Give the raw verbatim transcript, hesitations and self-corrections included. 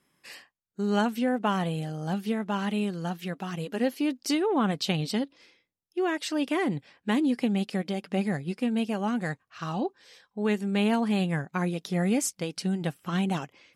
Love your body, love your body, love your body. But if you do want to change it, you actually can. Men, you can make your dick bigger. You can make it longer. How? With Male Hanger. Are you curious? Stay tuned to find out.